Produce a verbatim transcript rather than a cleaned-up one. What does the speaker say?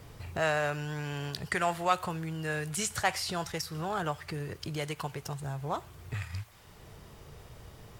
euh, que l'on voit comme une distraction très souvent, alors qu'il y a des compétences à avoir.